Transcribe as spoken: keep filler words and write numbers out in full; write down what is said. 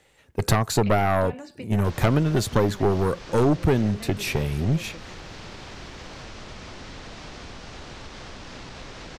that talks about, you know, coming to this place where we're open to change.